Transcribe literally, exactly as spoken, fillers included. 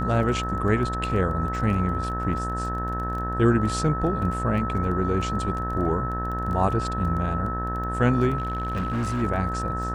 lavished the greatest care on the training of his priests. They were to be simple and frank in their relations with the poor, modest in manner, friendly, and easy of access.